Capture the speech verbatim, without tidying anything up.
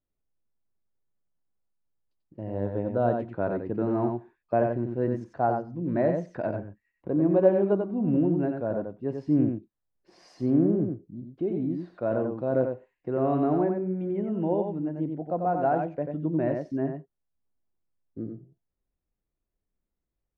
É verdade, cara. Querendo ou não, o cara que fez descaso do Messi, cara. Pra mim é o melhor jogador do mundo, né, cara? E assim, sim, e que isso, cara. O cara, querendo ou não, é menino novo, né? Tem pouca bagagem perto do Messi, né? Hum.